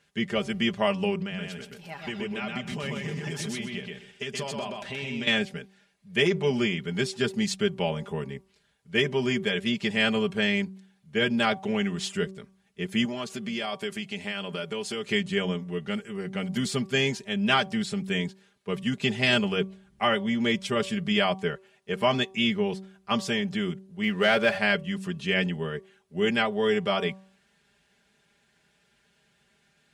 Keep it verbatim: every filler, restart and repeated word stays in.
because it'd be a part of load management. Yeah. They would not be playing him this weekend. It's all about pain management. They believe, and this is just me spitballing, Courtney, they believe that if he can handle the pain, they're not going to restrict him. If he wants to be out there, if he can handle that, they'll say, okay, Jalen, we're going we're going to do some things and not do some things. But if you can handle it, all right, we may trust you to be out there. If I'm the Eagles, I'm saying, dude, we'd rather have you for January. We're not worried about a